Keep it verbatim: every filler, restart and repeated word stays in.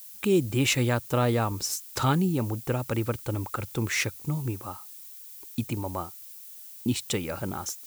के देशयात्रायां स्थानीयमुद्रापरिवर्तनं कर्तुं शक्नोमि वा इति मम निश्चयः नास्ति।